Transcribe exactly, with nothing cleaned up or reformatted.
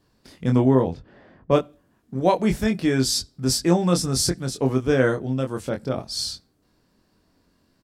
in the world. But what we think is this illness and the sickness over there will never affect us.